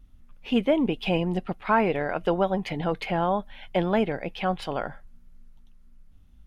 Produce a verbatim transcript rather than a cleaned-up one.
He then became the proprietor of the Wellington Hotel and later a councillor.